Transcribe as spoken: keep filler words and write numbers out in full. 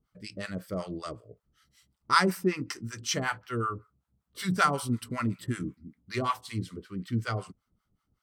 at the N F L level. I think the chapter two thousand twenty-two, the offseason between two thousand